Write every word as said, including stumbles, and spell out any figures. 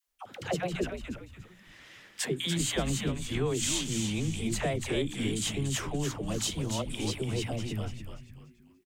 他相信什么？所以一相信以后起名，你再给野青出什么计划，野青会相信吗？